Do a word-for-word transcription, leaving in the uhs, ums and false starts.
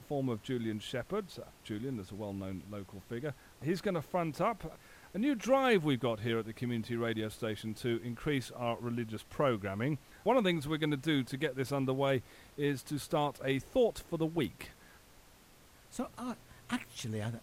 form of Julian Shepherd. Uh, Julian is a well-known local figure. He's going to front up a new drive we've got here at the community radio station to increase our religious programming. One of the things we're going to do to get this underway is to start a thought for the week. So uh, actually, I,